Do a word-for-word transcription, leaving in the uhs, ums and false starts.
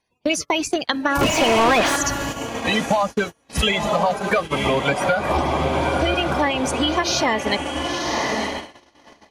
who is facing a mounting list. Are you part of Sleaze the Heart of Government, Lord Lister? Including claims he has shares in a...